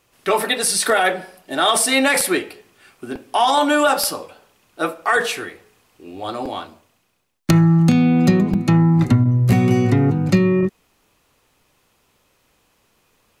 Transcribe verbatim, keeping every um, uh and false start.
Don't forget to subscribe, and I'll see you next week with an all-new episode of Archery one oh one.